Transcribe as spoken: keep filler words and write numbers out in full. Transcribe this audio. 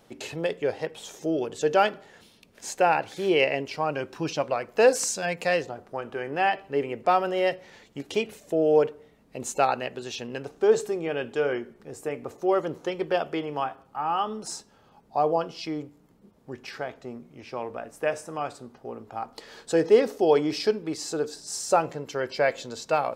You commit your hips forward. So don't start here and trying to push up like this. Okay, there's no point doing that, leaving your bum in there. You keep forward and start in that position. Now the first thing you're going to do is think, before I even think about bending my arms, I want you retracting your shoulder blades. That's the most important part. So therefore, you shouldn't be sort of sunk into retraction to start with.